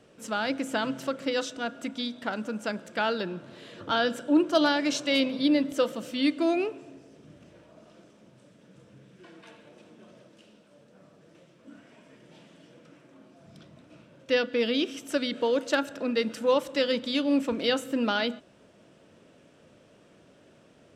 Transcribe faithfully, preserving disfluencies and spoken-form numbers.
Zwei Gesamtverkehrsstrategie Kanton Sankt Gallen. Als Unterlage stehen Ihnen zur Verfügung der Bericht sowie Botschaft und Entwurf der Regierung vom ersten Mai